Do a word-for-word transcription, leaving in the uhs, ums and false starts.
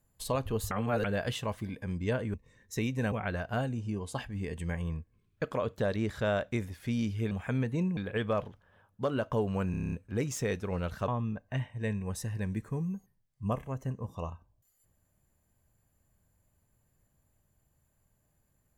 والصلاة والسلام على أشرف الأنبياء سيدنا وعلى آله وصحبه أجمعين. اقرأوا التاريخ إذ فيه محمد العبر ضل قوم ليس يدرون الخبر. أهلا وسهلا بكم مرة أخرى.